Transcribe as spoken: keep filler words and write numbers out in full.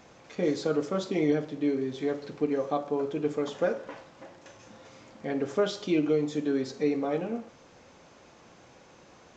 Okay, so the first thing you have to do is you have to put your oboe to the first fret, and the first key you're going to do is A minor,